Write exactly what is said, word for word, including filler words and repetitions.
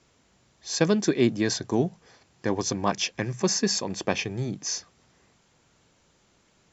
seven to eight years ago there was much emphasis on special needs